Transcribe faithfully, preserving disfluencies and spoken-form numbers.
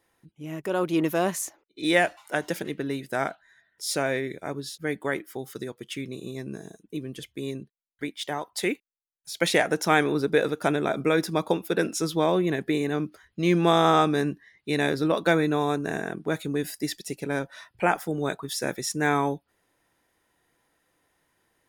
Yeah, good old universe. Yeah, I definitely believe that. So I was very grateful for the opportunity and uh, even just being reached out to. Especially at the time, it was a bit of a kind of like blow to my confidence as well, you know, being a new mum and, you know, there's a lot going on, uh, working with this particular platform, work with ServiceNow.